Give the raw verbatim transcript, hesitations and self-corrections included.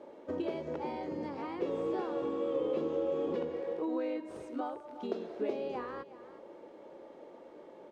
Get and handsome with smoky gray eyes.